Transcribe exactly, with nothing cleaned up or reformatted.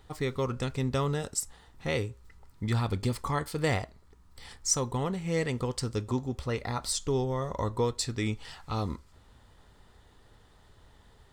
coffee or go to Dunkin' Donuts, hey, you'll have a gift card for that. So go on ahead and go to the Google Play App Store or go to the um,